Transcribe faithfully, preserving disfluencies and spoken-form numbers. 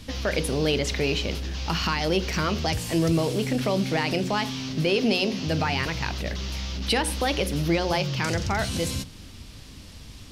for its latest creation, a highly complex and remotely controlled dragonfly they've named the Bionocopter. Just like its real-life counterpart, this